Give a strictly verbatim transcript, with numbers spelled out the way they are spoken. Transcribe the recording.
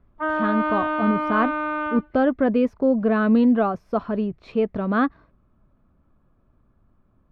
तथ्याङ्क अनुसार उत्तर प्रदेशको ग्रामीण र सहरी क्षेत्रमा